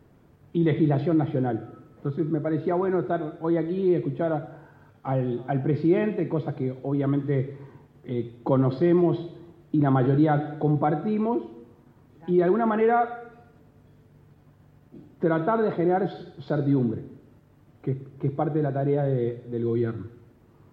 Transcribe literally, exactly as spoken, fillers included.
y legislación nacional. Entonces me parecía bueno estar hoy aquí y escuchar a, al, al presidente, cosas que obviamente eh, conocemos y la mayoría compartimos, y de alguna manera tratar de generar certidumbre, que, que es parte de la tarea de, del gobierno.